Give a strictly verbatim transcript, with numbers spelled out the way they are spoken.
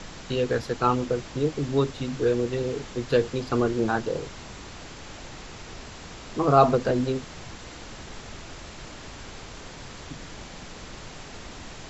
ये कैसे काम करती है, तो वो चीज़ जो है मुझे एग्जैक्टली समझ में आ जाए। और आप बताइए।